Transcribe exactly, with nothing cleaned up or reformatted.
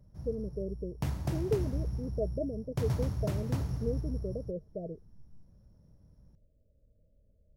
చిన్న కోరిక. హిందువులు ఈ పెద్ద మంట చుట్టూ పాలు నీటిని కూడా పోస్తారు.